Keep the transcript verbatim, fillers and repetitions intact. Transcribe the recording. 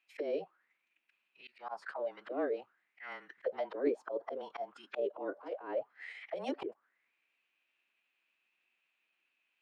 Faye, you can also call me Midori, and Midori is spelled M E N D A R I I, and you can